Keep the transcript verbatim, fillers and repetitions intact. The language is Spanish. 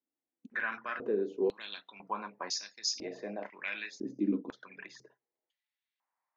Gran parte de su obra la componen paisajes y escenas rurales de estilo costumbrista.